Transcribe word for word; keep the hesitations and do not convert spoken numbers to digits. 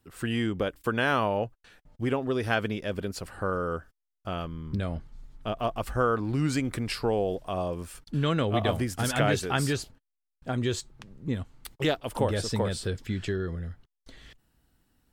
for you, but for now, we don't really have any evidence of her. Um, no. Uh, of her losing control of no, no, we uh, don't. Of these disguises. I'm, I'm just, I'm just, I'm just, you know. Yeah, of course, guessing of course. at the future or whatever.